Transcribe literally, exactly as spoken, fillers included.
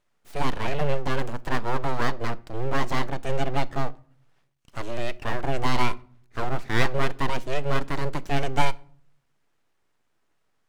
ರೈಲು ನಿಲ್ದಾಣದ ಹತ್ರ ಹೋಗುವಾಗ ನಾವು ತುಂಬಾ ಜಾಗೃತಿಯಿಂದ ಇರಬೇಕು. ಅಲ್ಲಿ ಕಳ್ಳರು ಇದ್ದಾರೆ, ಅವರು ಹಾಗೆ ಮಾಡ್ತಾರೆ ಹೀಗೆ ಮಾಡ್ತಾರೆ ಅಂತ ಕೇಳಿದ್ದೆ.